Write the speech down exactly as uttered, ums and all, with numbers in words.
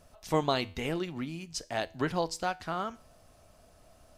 for my daily reads at ritholtz dot com,